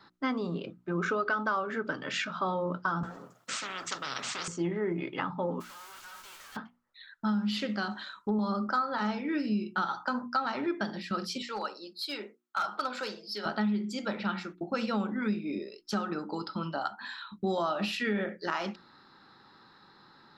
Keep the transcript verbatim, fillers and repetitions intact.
那你比如说刚到日本的时候啊、嗯，是怎么学习日语？然后，嗯，是的，我刚来日语啊、呃，刚刚来日本的时候，其实我一句呃，不能说一句吧，但是基本上是不会用日语交流沟通的。我是来